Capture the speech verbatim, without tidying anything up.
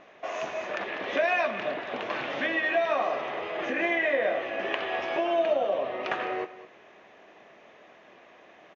Fem, fyra, tre, två.